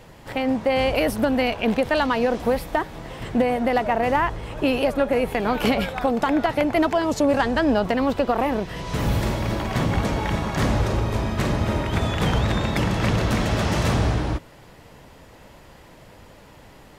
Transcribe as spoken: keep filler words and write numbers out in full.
Gente, es donde empieza la mayor cuesta de, de la carrera y es lo que dice, ¿no? Que con tanta gente no podemos subir andando, tenemos que correr.